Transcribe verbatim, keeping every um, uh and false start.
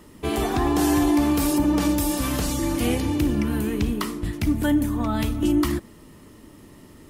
Em ơi, vẫn hoài in